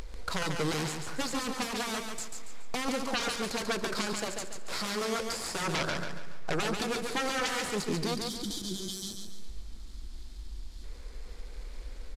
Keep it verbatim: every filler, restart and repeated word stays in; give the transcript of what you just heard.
called The Last Prisoner Project. And of course, we talked about the concept "can it sober?" I won't give it full away since we did.